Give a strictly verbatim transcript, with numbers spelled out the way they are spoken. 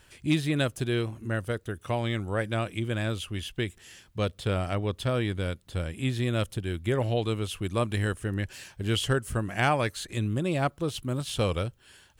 Easy enough to do. Matter of fact, they're calling in right now, even as we speak. But uh, I will tell you that uh, easy enough to do. Get a hold of us. We'd love to hear from you. I just heard from Alex in Minneapolis, Minnesota.